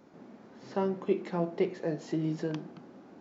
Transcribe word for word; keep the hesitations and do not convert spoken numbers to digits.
Sunquick Caltex and Citizen